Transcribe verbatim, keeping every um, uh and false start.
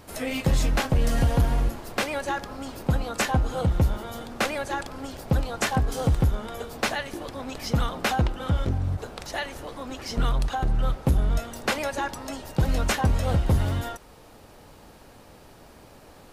Three, cause she puppy love. Money on top of me, money on top of her. Money on top of me, money on top of her. Shawty fuck on me cause you know I'm popular. Shawty fuck on me cause you know I'm popular. Money on top of me, money on top of her.